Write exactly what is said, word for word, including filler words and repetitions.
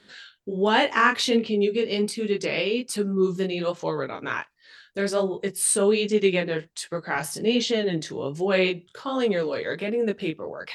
What action can you get into today to move the needle forward on that? There's a it's so easy to get into procrastination and to avoid calling your lawyer, getting the paperwork,